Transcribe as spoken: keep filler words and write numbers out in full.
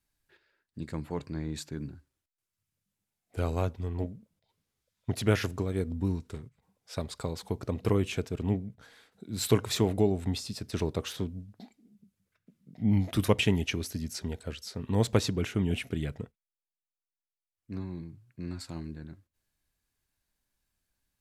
некомфортно и стыдно. Да ладно, ну у тебя же в голове было-то, сам сказал, сколько там, трое, четверо, ну столько всего в голову вместить это тяжело, так что тут вообще нечего стыдиться, мне кажется. Но спасибо большое, мне очень приятно. Ну, на самом деле.